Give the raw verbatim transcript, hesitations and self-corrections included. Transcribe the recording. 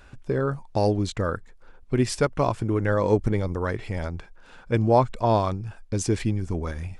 There, all was dark, but he stepped off into a narrow opening on the right hand, and walked on as if he knew the way.